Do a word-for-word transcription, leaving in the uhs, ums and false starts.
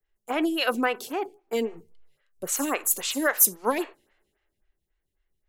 any of my kin. And besides, the sheriff's right